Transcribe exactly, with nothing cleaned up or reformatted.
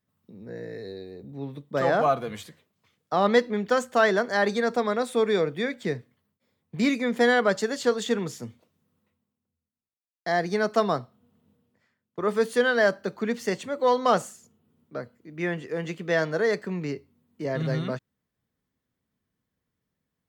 Ee, bulduk bayağı. Çok var demiştik. Ahmet Mümtaz Taylan Ergin Ataman'a soruyor. Diyor ki bir gün Fenerbahçe'de çalışır mısın? Ergin Ataman. Profesyonel hayatta kulüp seçmek olmaz. Bak bir önce, önceki beyanlara yakın bir yerden baş.